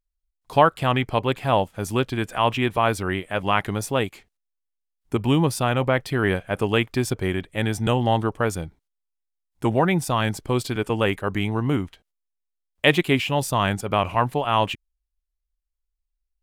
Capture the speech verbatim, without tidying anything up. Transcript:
Clark County Public Health has lifted its algae advisory at Lacamas Lake. The bloom of cyanobacteria at the lake dissipated and is no longer present. The warning signs posted at the lake are being removed. Educational signs about harmful algae